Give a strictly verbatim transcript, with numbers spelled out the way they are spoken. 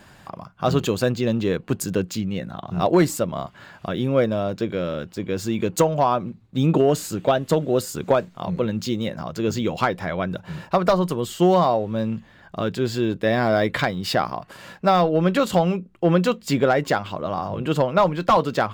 他说九三情人节不值得纪念啊，啊为什么啊？因为呢，这个这个是一个中华民国史观、中国史观啊，不能纪念啊，这个是有害台湾的。他们到时候怎么说啊？我们呃，就是等一下来看一下哈。那我们就从我们就几个来讲好了啦，我们就从那我们就倒着讲。